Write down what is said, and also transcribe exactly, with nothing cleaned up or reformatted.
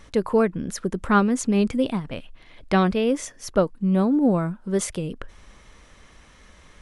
In accordance with the promise made to the Abbé, Dantes spoke no more of escape.